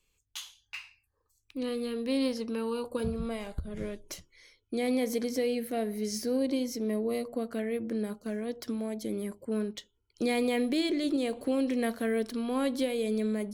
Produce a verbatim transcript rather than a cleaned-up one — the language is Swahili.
Nyanya mbili zimewekwa nyuma ya karoti. Nyanya zilizoiva vizuri zimewekwa karibu na karoti moja nyekundu. Nyanya mbili nyekundu na karoti moja yenye